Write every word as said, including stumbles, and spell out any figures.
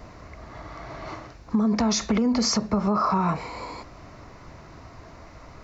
монтаж плинтуса пэ вэ ха.